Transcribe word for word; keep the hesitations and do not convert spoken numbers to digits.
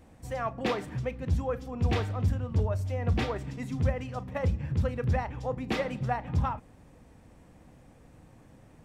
Sound boys, make a joyful noise unto the Lord. Stand a voice. Is you ready or petty? Play the bat or be deady black. Pop.